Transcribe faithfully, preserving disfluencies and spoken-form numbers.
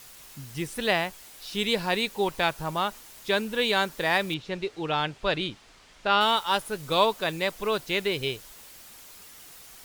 जिसलै श्रीहरिकोटा थमां चंद्रयान त्रै मिशन दी उड़ान भरी तां अस गौह् कन्नै भरोचे दे हे।